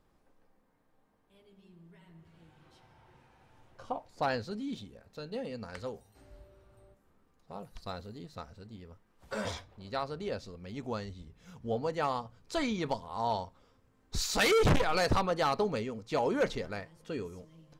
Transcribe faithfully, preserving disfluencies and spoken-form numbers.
靠，三十滴血，真令人难受。算了，三十滴，三十滴吧。你家是劣势没关系，我们家这一把啊，谁起来他们家都没用，皎月起来最有用。